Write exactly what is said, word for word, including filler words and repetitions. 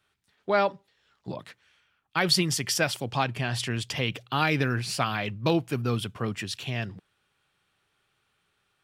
Well, look, I've seen successful podcasters take either side. Both of those approaches can